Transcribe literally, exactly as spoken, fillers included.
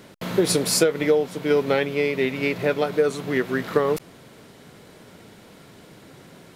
There's some seventy Oldsmobile ninety-eight, eighty-eight headlight bezels we have re-chromed.